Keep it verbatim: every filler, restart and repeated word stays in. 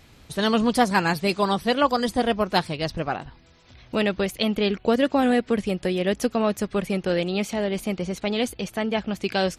Pues tenemos muchas ganas de conocerlo con este reportaje que has preparado. Bueno, pues entre el cuatro coma nueve por ciento y el ocho coma ocho por ciento de niños y adolescentes españoles están diagnosticados